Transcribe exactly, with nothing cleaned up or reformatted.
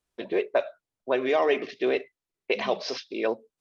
do it, but when we are able to do it, it helps us feel